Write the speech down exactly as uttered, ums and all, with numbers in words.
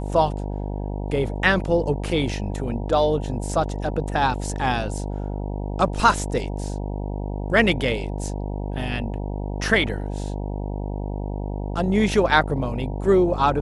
thought gave ample occasion to indulge in such epitaphs as apostates, renegades, and traitors. Unusual acrimony grew out of